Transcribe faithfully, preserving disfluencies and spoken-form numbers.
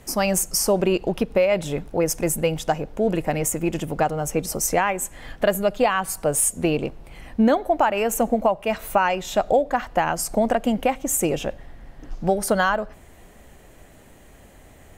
Sobre o que pede o ex-presidente da República nesse vídeo divulgado nas redes sociais, trazendo aqui aspas dele. Não compareçam com qualquer faixa ou cartaz contra quem quer que seja. Bolsonaro